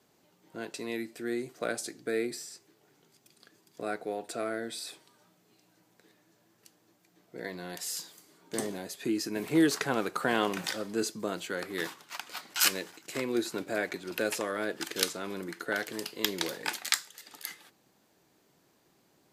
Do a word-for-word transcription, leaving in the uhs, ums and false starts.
nineteen eighty-three, plastic base, black wall tires. Very nice, very nice piece. And then here's kind of the crown of this bunch right here. And it came loose in the package, but that's alright because I'm going to be cracking it anyway.